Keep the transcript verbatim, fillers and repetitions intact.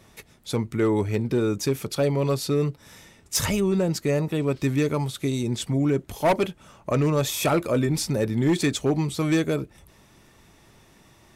som blev hentet til for tre måneder siden. Tre udenlandske angriber, det virker måske en smule proppet, og nu når Schalk og Linsen er de nyeste i truppen, så virker det